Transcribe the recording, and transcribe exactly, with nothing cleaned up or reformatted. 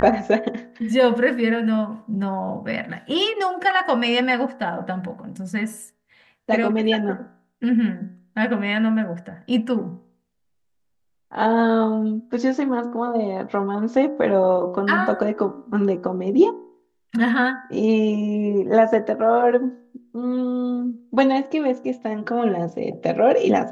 pasa. Yo prefiero no, no verla. Y nunca la comedia me ha gustado tampoco. Entonces, La creo que comedia no. ujú, la comedia no me gusta. ¿Y tú? Am, pues yo soy más como de romance, pero con un poco Ah, de, co- de comedia. ajá. Y las de terror, mm, bueno, es que ves que están como las de terror y las